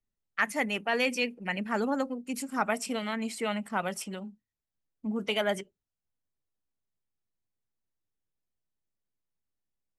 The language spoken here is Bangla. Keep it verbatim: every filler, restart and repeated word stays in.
আচ্ছা, নেপালে যে মানে ভালো ভালো কিছু খাবার ছিল না? নিশ্চয়ই অনেক খাবার ছিল ঘুরতে গেলা যে।